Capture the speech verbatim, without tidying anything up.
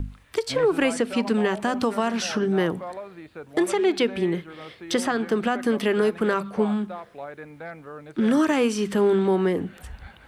De ce nu vrei să fii dumneata tovarășul meu? Înțelege bine ce s-a întâmplat între noi până acum. Nora ezită un moment.